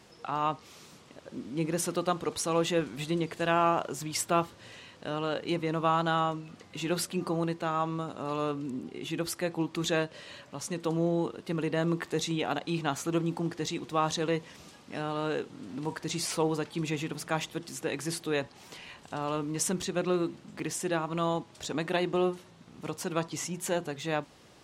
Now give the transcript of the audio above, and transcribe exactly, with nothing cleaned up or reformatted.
A někde se to tam propsalo, že vždy některá z výstav je věnována židovským komunitám, židovské kultuře, vlastně tomu těm lidem, kteří a jejich následovníkům, kteří utvářeli nebo kteří jsou zatím, že židovská čtvrť zde existuje. Ale mě jsem přivedl kdysi dávno Přemek Reibl v roce dva tisíce, takže já